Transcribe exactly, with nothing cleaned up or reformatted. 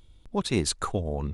What is corn?